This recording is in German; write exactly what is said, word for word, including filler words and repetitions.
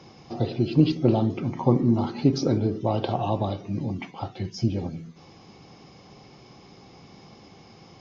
rechtlich nicht belangt und konnten nach Kriegsende weiter arbeiten und praktizieren.